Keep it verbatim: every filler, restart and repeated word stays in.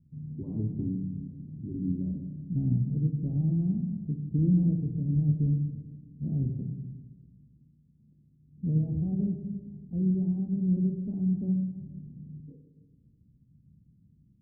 وأوفوا بالميزان. نعم. وللطعام ستين وتسعمائة وألف. ويا خالد أي عام ولدت أنت؟